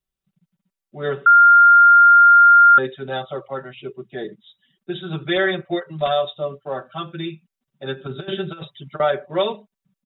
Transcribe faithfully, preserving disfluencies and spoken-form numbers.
We're to announce our partnership with Cadence. This is a very important milestone for our company, and it positions us to drive growth